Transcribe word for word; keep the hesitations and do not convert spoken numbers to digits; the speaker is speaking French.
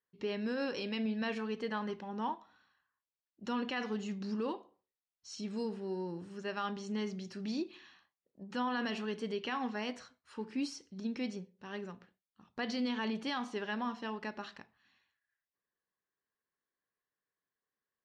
P M E et même une majorité d'indépendants, dans le cadre du boulot, si vous, vous, vous avez un business B deux B, dans la majorité des cas, on va être focus LinkedIn, par exemple. Alors, pas de généralité, hein, c'est vraiment à faire au cas par cas.